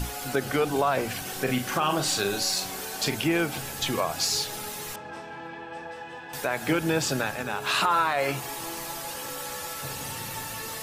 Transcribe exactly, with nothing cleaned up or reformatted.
the good life that he promises to give to us. That goodness and that, and that high